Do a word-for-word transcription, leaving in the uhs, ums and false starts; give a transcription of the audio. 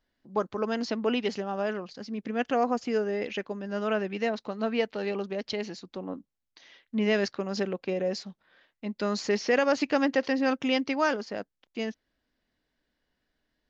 Bueno, por lo menos en Bolivia se llamaba Errols. Así, mi primer trabajo ha sido de recomendadora de videos, cuando no había todavía los V H S, tú no, ni debes conocer lo que era eso. Entonces, era básicamente atención al cliente igual, o sea, tienes